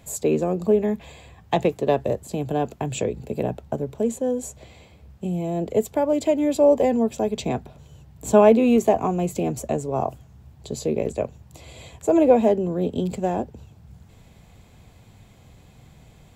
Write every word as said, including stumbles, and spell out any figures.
stays on cleaner. I picked it up at Stampin' Up. I'm sure you can pick it up other places. And it's probably ten years old and works like a champ. So I do use that on my stamps as well, just so you guys know. So I'm going to go ahead and re-ink that.